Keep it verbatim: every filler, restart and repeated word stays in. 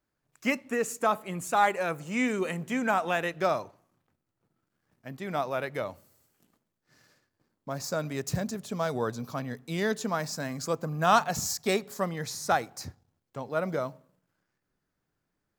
Get this stuff inside of you and do not let it go. And do not let it go. My son, be attentive to my words, incline your ear to my sayings. Let them not escape from your sight. Don't let them go.